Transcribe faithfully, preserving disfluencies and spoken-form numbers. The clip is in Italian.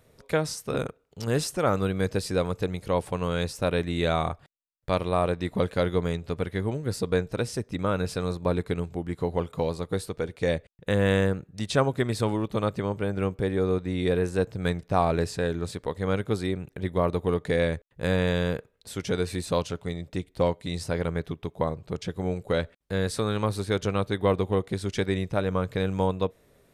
podcast. È strano rimettersi davanti al microfono e stare lì a parlare di qualche argomento, perché comunque sto ben tre settimane, se non sbaglio, che non pubblico qualcosa. Questo perché eh, diciamo che mi sono voluto un attimo prendere un periodo di reset mentale, se lo si può chiamare così, riguardo quello che eh, succede sui social, quindi TikTok, Instagram e tutto quanto. Cioè comunque eh, sono rimasto sia aggiornato riguardo quello che succede in Italia ma anche nel mondo.